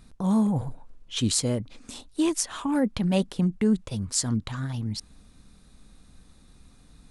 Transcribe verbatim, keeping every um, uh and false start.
"Oh," she said, "it's hard to make him do things sometimes."